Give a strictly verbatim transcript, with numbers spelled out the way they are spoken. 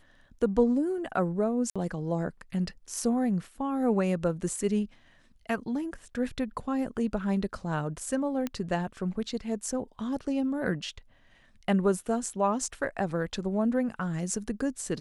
The balloon arose like a lark, and, soaring far away above the city, at length drifted quietly behind a cloud similar to that from which it had so oddly emerged, and was thus lost for ever to the wondering eyes of the good citizens.